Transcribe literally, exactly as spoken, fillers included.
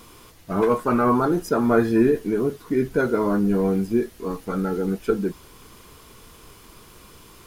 Aba bafana bamanitse amajiri nibo twitaga abanyonzi bafanaga Mico The Best.